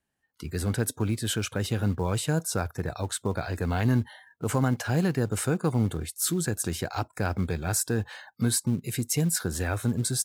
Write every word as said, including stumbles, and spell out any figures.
Die gesundheitspolitische Sprecherin Borchert sagte der Augsburger Allgemeinen, bevor man Teile der Bevölkerung durch zusätzliche Abgaben belaste, müssten Effizienzreserven im System